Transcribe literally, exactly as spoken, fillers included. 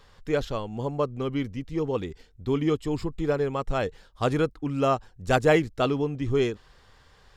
মোহাম্মদ নবীর দ্বিতীয় বলে দলীয় চৌষট্টি রানের মাথায় হজরতউল্লাহ জাজাইর তালুবন্দী হয়ে